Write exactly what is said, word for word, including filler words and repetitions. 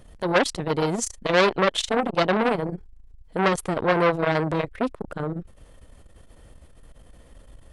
The worst of it is, there ain't much show to get 'em in, unless that one over on Bear Creek will come.